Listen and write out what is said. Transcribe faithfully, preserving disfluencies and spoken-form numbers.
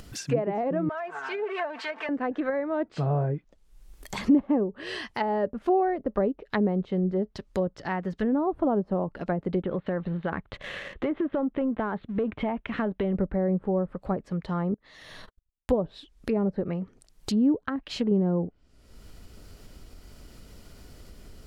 Get out of my studio, chicken. Thank you very much. Bye. Now, uh, before the break, I mentioned it, but uh, there's been an awful lot of talk about the Digital Services Act. This is something that big tech has been preparing for for quite some time. But, be honest with me, do you actually know